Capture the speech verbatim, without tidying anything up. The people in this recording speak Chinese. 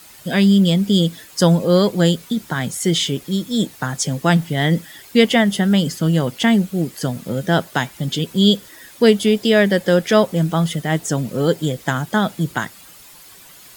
二零二一年底总额为一百四十一亿八千万元，约占全美所有债务总额的百分之一。位居第二的德州联邦学贷总额也达到一百